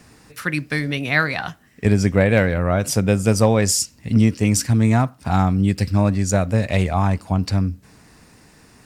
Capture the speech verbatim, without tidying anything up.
pretty booming area. It is a great area, right? So there's there's always new things coming up, um, new technologies out there, A I, quantum.